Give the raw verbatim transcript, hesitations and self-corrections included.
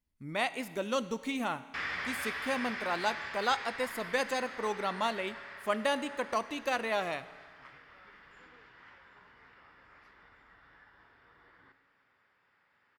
ਮੈਂ ਇਸ ਗੱਲੋਂ ਦੁਖੀ ਹਾਂ ਕਿ ਸਿੱਖਿਆ ਮੰਤਰਾਲਾ ਕਲਾ ਅਤੇ ਸੱਭਿਆਚਾਰਕ ਪ੍ਰੋਗਰਾਮਾਂ ਲਈ ਫੰਡਾਂ ਦੀ ਕਟੌਤੀ ਕਰ ਰਿਹਾ ਹੈ।